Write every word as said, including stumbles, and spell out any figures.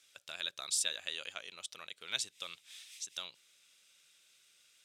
että heille tanssia ja he ei ole ihan innostunut, niin kyllä ne sitten on, sit on